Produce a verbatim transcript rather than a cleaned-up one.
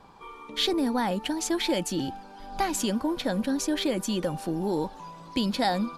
室内外装修设计、大型工程装修设计等服务，秉承